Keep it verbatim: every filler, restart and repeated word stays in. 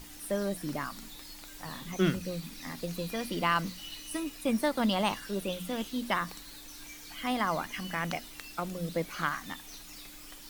เซอร์สีดำอ่าถ้าที่ดูอ่าเป็นเซ็นเซอร์สีดำซึ่งเซ็นเซอร์ตัวนี้แหละคือเซ็นเซอร์ที่จะให้เราอะทำการแบบเอามือไปผ่านอะ